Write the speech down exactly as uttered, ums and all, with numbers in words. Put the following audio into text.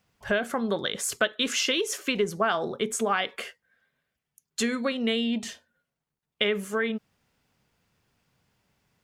her from the list. But if she's fit as well, it's like, do we need every